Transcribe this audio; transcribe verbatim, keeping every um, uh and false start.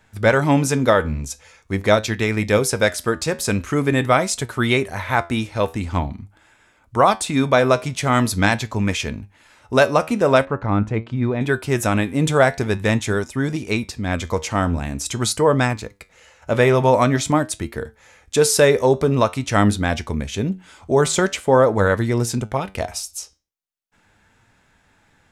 With Better Homes and Gardens, we've got your daily dose of expert tips and proven advice to create a happy, healthy home. Brought to you by Lucky Charms' magical mission. Let Lucky the Leprechaun take you and your kids on an interactive adventure through the eight magical charm lands to restore magic. Available on your smart speaker. Just say open Lucky Charms' magical mission or search for it wherever you listen to podcasts.